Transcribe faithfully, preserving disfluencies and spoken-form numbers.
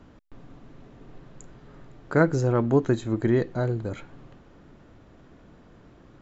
как заработать в игре альдер